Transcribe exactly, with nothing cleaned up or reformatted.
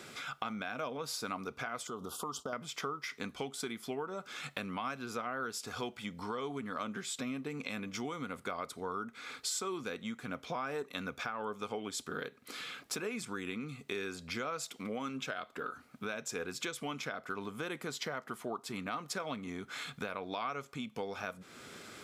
I'm Matt Ellis, and I'm the pastor of the First Baptist Church in Polk City, Florida, and my desire is to help you grow in your understanding and enjoyment of God's Word so that you can apply it in the power of the Holy Spirit. Today's reading is just one chapter. That's it. It's just one chapter, Leviticus chapter fourteen. Now, I'm telling you that a lot of people have